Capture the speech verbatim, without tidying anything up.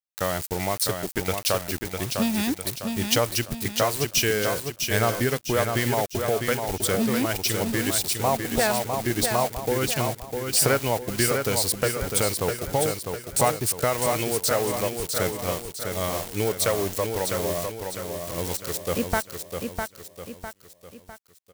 такава информация, попитах ChatGPT. Mm-hmm. И ChatGPT казва, че една бира, която има алкохол пет процента, знаеш, че има бири с малко, yeah. бири с малко повече, но средно ако бирата е с пет процента алкохол, това ти вкарва нула цяло и две процента, нула цяло и две промила в кръвта.